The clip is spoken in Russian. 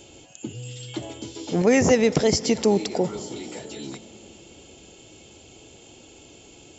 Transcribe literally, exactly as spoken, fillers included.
вызови проститутку